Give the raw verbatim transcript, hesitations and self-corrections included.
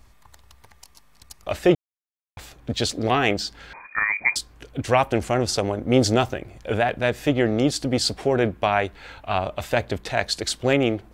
A figure, just lines dropped in front of someone means nothing. That, that figure needs to be supported by uh, effective text explaining